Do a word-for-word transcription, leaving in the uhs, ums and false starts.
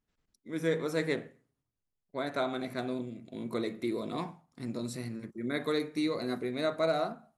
O sea, o sea que Juan estaba manejando un, un colectivo, ¿no? Entonces, en el primer colectivo, en la primera parada,